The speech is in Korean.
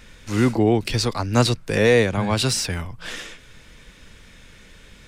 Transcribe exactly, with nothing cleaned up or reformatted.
물고 계속 안 나졌대 라고 네. 하셨어요.